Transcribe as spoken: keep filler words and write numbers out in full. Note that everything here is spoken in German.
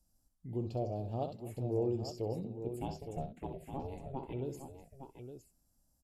Gunther Reinhardt vom Rolling Stone bezeichnete aktuelles